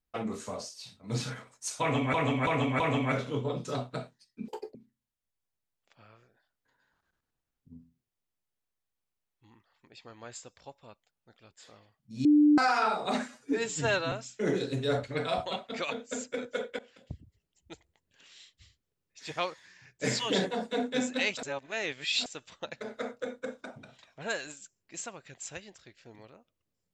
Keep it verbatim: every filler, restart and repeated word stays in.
angefasst. Da müssen wir jetzt auch nochmal noch mal, noch mal, noch mal drüber unterhalten. Ich meine, Meister Propp hat eine Glatze. Ja! Ist er das? Ja, klar. Oh Gott. Ich glaub, das ist, so, das ist echt sehr wave. Ist aber kein Zeichentrickfilm, oder?